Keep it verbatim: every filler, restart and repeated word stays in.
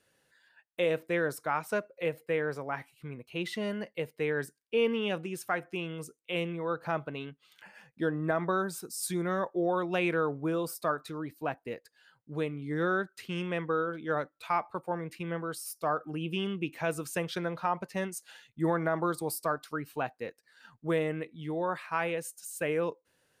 If there's gossip, if there's a lack of communication, if there's any of these five things in your company, your numbers sooner or later will start to reflect it. When your team member, your top performing team members start leaving because of sanctioned incompetence, your numbers will start to reflect it. When your highest sale